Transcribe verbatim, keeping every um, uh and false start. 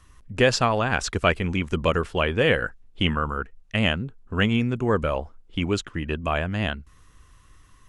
"Guess I'll ask if I can leave the butterfly there," he murmured, and, ringing the doorbell, he was greeted by a man.